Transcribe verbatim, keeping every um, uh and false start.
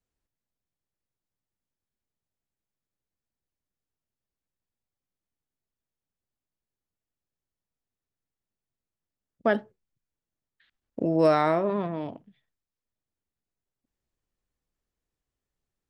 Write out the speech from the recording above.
¿Cuál? Wow.